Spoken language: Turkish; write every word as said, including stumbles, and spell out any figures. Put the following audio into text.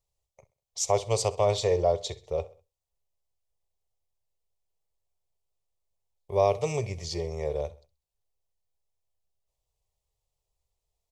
Saçma sapan şeyler çıktı. Vardın mı gideceğin yere?